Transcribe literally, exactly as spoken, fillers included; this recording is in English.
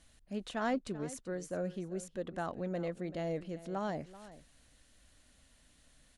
He tried to whisper as though he whispered about women every day of his life.